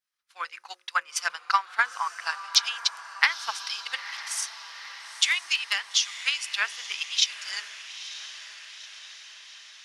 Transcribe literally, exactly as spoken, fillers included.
for the COP twenty-seven Conference on Climate Change and Sustainable Peace. During the event, Choupé stressed the initiative